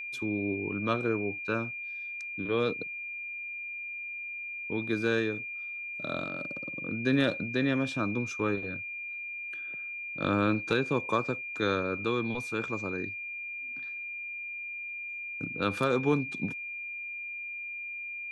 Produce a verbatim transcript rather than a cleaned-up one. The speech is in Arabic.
والمغرب وبتاع، اللي هو والجزائر. آه، الدنيا الدنيا ماشية عندهم شوية يعني. آه، انت ايه توقعاتك؟ آه، الدوري المصري يخلص على ايه؟ آه، فرق بونت